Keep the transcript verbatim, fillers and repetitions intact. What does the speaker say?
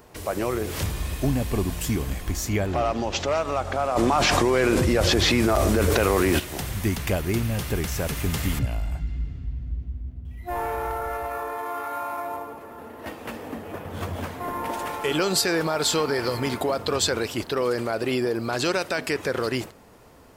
Españoles. Una producción especial para mostrar la cara más cruel y asesina del terrorismo. De Cadena tres Argentina. El once de marzo de dos mil cuatro se registró en Madrid el mayor ataque terrorista